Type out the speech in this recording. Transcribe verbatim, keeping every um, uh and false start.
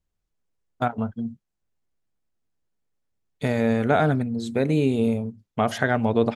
فاهمك. آه لا، انا بالنسبه لي ما اعرفش حاجه عن الموضوع ده